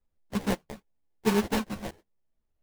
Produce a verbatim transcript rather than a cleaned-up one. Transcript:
Ajá. Tienes que